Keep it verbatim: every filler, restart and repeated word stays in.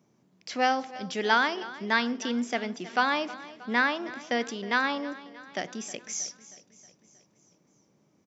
twelfth July nineteen seventy-five, nine thirty-nine thirty-six.